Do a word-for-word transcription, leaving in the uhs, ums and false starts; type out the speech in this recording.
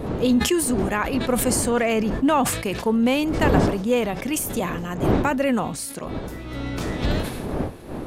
E in chiusura il professor Erich Knopf che commenta la preghiera cristiana del Padre Nostro.